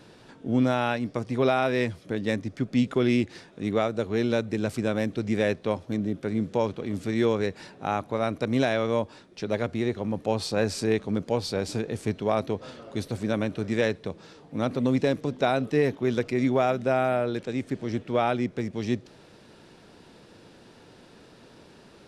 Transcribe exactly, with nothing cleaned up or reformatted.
Una in particolare per gli enti più piccoli riguarda quella dell'affidamento diretto, quindi per importo inferiore a quarantamila euro c'è da capire come possa essere, come possa essere effettuato questo affidamento diretto. Un'altra novità importante è quella che riguarda le tariffe progettuali per i progetti